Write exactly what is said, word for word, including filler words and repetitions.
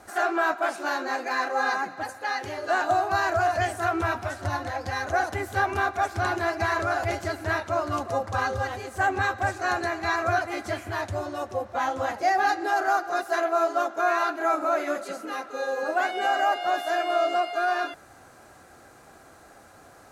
Сама пошла на огород, поставила у ворот, и сама пошла на огород, и сама пошла на огород, и чесноку луку полоть, и сама пошла на огород, и чесноку луку полоть. И в одну руку сорву луку, а другую чесноку, в одну руку сорву луку.